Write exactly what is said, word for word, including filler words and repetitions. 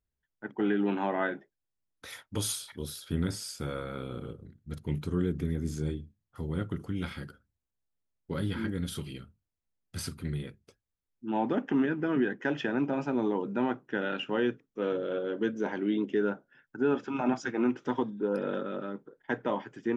اكل ليل ونهار عادي. بص بص في ناس آه، بتكنترول الدنيا دي ازاي. هو ياكل كل حاجة واي مم. حاجة نفسه فيها، بس بكميات. موضوع الكميات ده ما بياكلش، يعني انت مثلا لو قدامك آه، شويه آه، بيتزا حلوين كده، هتقدر تمنع نفسك ان انت تاخد آه، حته او حتتين؟